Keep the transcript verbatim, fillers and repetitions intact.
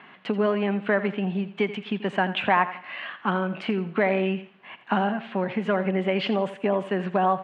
to William for everything he did to keep us on track, um, to Gray uh, for his organizational skills as well.